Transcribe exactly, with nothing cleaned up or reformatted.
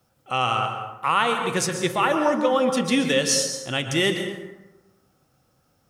Uh, I, because if, if I were going to do this, and I did